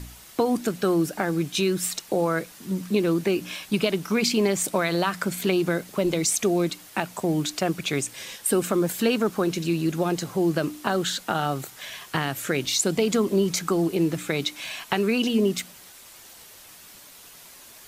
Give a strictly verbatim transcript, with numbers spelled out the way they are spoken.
both of those are reduced, or, you know, they, you get a grittiness or a lack of flavour when they're stored at cold temperatures. So from a flavour point of view, you'd want to hold them out of uh, fridge. So they don't need to go in the fridge. And really you need to